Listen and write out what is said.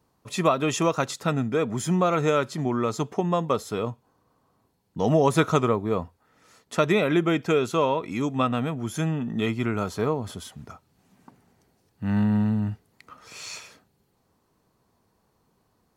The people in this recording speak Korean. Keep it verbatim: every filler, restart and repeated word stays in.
옆집 아저씨와 같이 탔는데 무슨 말을 해야 할지 몰라서 폰만 봤어요. 너무 어색하더라고요. 차디 엘리베이터에서 이웃 만나면 무슨 얘기를 하세요? 하셨습니다. 음,